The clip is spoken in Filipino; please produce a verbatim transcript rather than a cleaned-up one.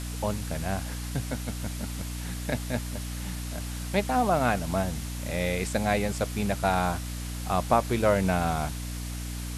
on ka na. May tama nga naman. Eh, isa nga yan sa pinaka uh, popular na